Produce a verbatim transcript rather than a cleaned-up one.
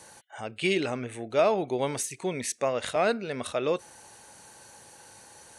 הגיל המבוגר הוא גורם הסיכון מספר אחד למחלות